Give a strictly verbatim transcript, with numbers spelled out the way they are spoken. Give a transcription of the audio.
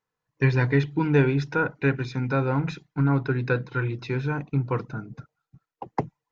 Des d'aquest punt de vista representa doncs una autoritat religiosa important.